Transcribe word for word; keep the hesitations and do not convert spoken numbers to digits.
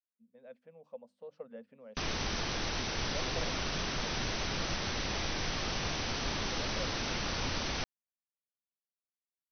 من ألفين وخمستاشر لألفين وعشرين